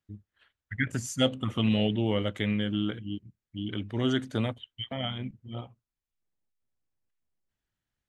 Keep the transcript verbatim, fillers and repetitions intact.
الحاجات الثابتة في الموضوع، لكن ال ال ال- البروجكت نفسه بقى انت.